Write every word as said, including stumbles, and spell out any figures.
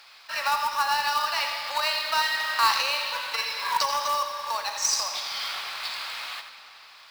que vamos a dar ahora es vuelvan a Él de todo corazón.